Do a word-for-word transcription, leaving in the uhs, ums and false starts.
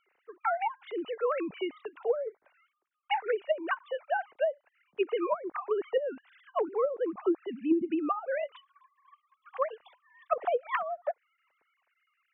Our actions are going to support everything, not just us, but it's a more inclusive, a world-inclusive view to be moderate. Great. Okay, now